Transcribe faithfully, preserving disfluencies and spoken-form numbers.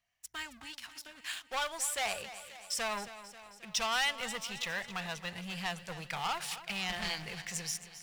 It's my week. How's my week? Well, I will say, so John is a teacher, my husband, and he has the week off, and because mm-hmm. it was